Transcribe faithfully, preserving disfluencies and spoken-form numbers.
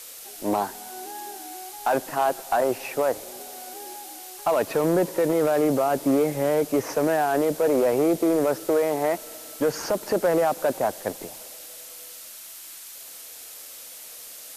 मान अर्थात ऐश्वर्य। अब अचंभित करने वाली बात यह है कि समय आने पर यही तीन वस्तुएं हैं जो सबसे पहले आपका त्याग करती हैं।